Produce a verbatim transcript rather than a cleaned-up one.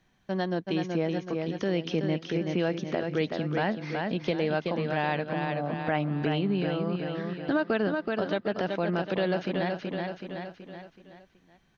Una noticia hace poquito de que Netflix iba a quitar Breaking Bad y que le iba a comprar como Prime Video. No me acuerdo, otra plataforma, pero al final, final, final, final, final, final.